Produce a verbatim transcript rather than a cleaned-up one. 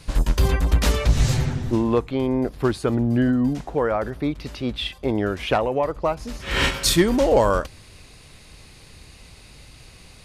Looking for some new choreography to teach in your shallow water classes? Two more.